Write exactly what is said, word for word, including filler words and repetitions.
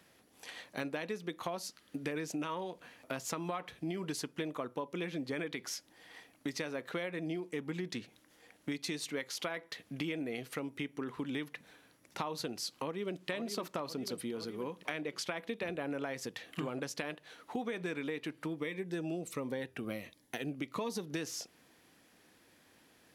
And that is because there is now a somewhat new discipline called population genetics, which has acquired a new ability, which is to extract D N A from people who lived thousands or even tens or even, of thousands even, of years ago even. and extract it and analyze it to hmm. understand who were they related to, where did they move from where to where. And because of this,